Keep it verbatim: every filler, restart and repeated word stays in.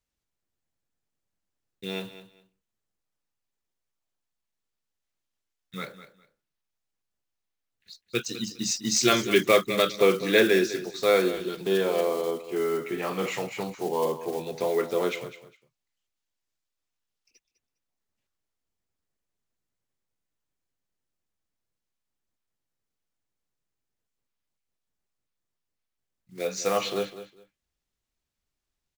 Mmh. Ouais. En fait, Is Is Islam voulait pas combattre Bilal et c'est pour ça il a fait euh, que qu'il y a un autre champion pour, euh, pour remonter en welterweight, je crois. Bah, ça marche.